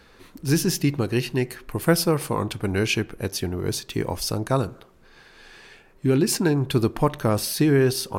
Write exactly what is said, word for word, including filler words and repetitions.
This is Dietmar Grichnik, Professor for Entrepreneurship at the University of Sankt Gallen. You are listening to the podcast series on